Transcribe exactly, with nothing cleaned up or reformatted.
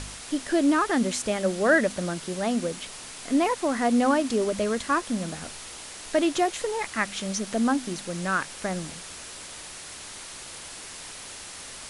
He could not understand a word of the monkey language, and therefore had no idea what they were talking about, but he judged from their actions that the monkeys were not friendly.